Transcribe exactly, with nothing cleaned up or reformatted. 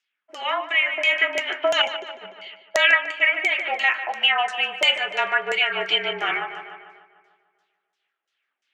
Hombres tienen de todo esto. Pero la diferencia es que la, mi princesas, la mayoría no tienen nada.